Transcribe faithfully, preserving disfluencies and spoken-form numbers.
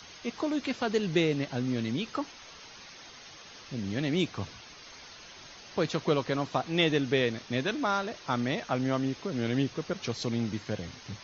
E colui che fa del bene al mio nemico è il mio nemico. Poi c'è quello che non fa né del bene né del male a me, al mio amico e al mio nemico, e perciò sono indifferenti.